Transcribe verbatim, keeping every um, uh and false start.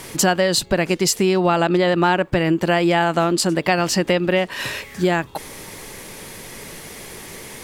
Jades per aquest estiu a l'Ametlla de Mar per entrar ja doncs, de cara al setembre ja